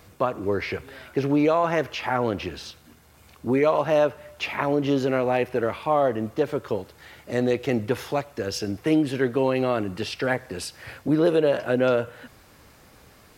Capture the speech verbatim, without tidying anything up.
but worship. Because we all have challenges. We all have challenges in our life that are hard and difficult and that can deflect us, and things that are going on and distract us. We live in a, in a